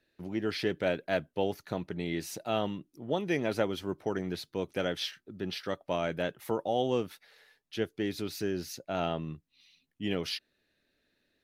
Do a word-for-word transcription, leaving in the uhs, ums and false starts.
leadership at, at both companies. Um, one thing as I was reporting this book that I've sh- been struck by, that for all of Jeff Bezos's, um, you know, sh-